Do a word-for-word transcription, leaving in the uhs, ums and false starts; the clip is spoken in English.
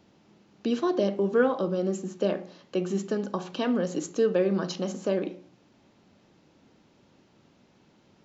Before that overall awareness is there, the existence of cameras is still very much necessary.